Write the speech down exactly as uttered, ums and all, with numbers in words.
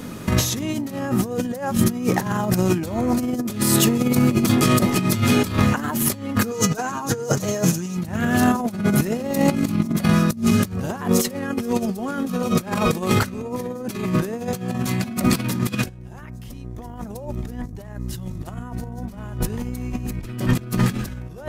She never left me out alone in the street. I think about her every now and then. I tend to wonder about what could have been. I keep on hoping that tomorrow might be